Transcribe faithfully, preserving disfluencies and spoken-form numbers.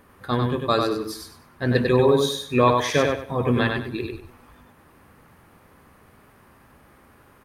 counter puzzles, and the doors lock shut automatically.